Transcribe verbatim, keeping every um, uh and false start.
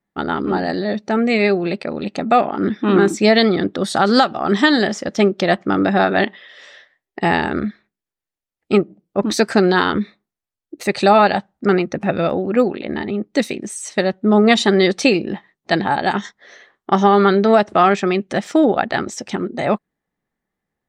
man ammar mm. eller, utan det är olika olika barn. Mm. Man ser den ju inte hos alla barn heller, så jag tänker att man behöver eh, in, också kunna förklara att man inte behöver vara orolig när det inte finns. För att många känner ju till den här, och har man då ett barn som inte får den så kan det också